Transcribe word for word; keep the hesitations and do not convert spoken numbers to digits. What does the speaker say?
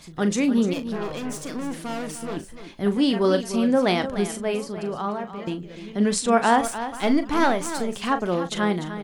On drinking it, he will instantly fall asleep, and we will obtain the lamp. His slaves will do all our bidding, and restore us and the palace to the capital of China.